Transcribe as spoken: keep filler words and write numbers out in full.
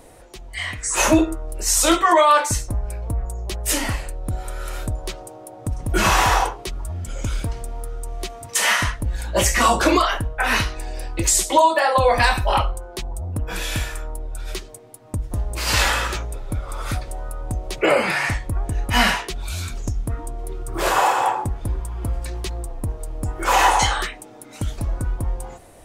Next. Super rocks. Let's go, come on. Explode that lower half flop.